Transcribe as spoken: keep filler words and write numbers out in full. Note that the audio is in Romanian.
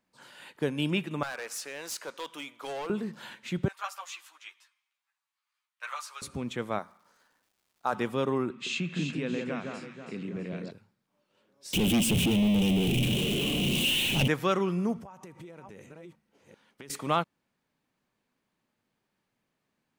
Că nimic nu mai are sens, că totul e gol și pentru asta au și fugit. Dar vreau să vă spun ceva. Adevărul și când și e legat, eliberează. Slăvit să fie numele Lui. Adevărul nu poate pierde. Veți cunoaște